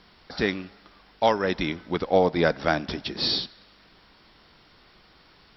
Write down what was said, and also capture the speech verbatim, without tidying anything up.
already with all the advantages.